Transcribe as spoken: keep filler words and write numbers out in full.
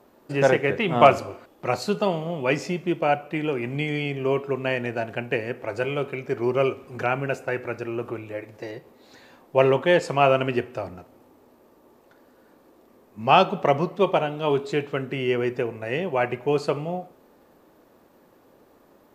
చేసేకైతే impossible. ప్రస్తుతం YCP పార్టీలో ఎన్ని లోట్లు ఉన్నాయనే దానికంటే ప్రజల్లోకి వెళ్తే రూరల్ గ్రామీణ స్థాయి ప్రజల్లోకి వెళ్ళి అడిగితే వాళ్ళు ఒకే సమాధానమే చెప్తా ఉన్నారు. మాకు ప్రభుత్వ పరంగా వచ్చేటువంటి ఏవైతే ఉన్నాయో వాటి కోసము